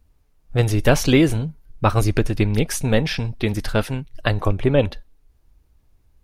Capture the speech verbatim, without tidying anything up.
Wenn Sie das lesen, machen Sie bitte dem nächsten Menschen, den Sie treffen, ein Kompliment.